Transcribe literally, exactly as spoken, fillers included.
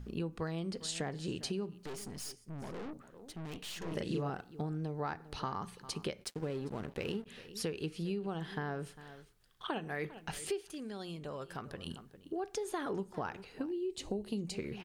your brand strategy to your business model to make sure that you are on the right path to get to where you want to be. So if you want to have, I don't know, a fifty million dollars company, what does that look like? Who are you talking to?